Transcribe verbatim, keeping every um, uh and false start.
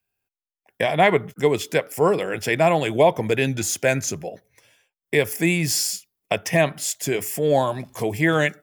Yeah, and I would go a step further and say not only welcome, but indispensable. If these attempts to form coherent